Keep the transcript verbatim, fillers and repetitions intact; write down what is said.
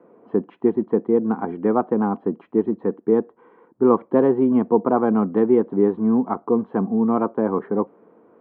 devatenáct set čtyřicet jedna až devatenáct set čtyřicet pět bylo v Terezíně popraveno devět vězňů a koncem února téhož roku